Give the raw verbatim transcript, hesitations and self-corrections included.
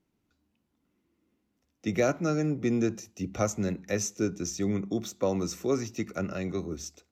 Die Gärtnerin bindet die passenden Äste des jungen Obstbaumes vorsichtig an ein Gerüst.